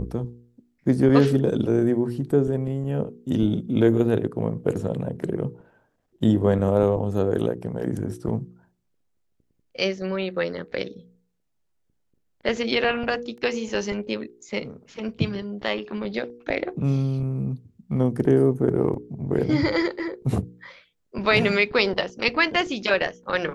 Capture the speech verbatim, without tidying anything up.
Punto. Pues yo vi así la, la de dibujitos de niño y luego salió como en persona, creo. Y bueno, ahora vamos a ver la que me dices tú. Es muy buena peli. Te hace llorar un ratico si sos senti- sen- sentimental como yo, pero... Mm, no creo, pero bueno. Bueno, me cuentas, me cuentas si lloras o no.